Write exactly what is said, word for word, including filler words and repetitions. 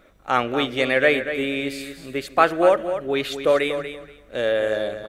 and we generate this, this password, we store it uh,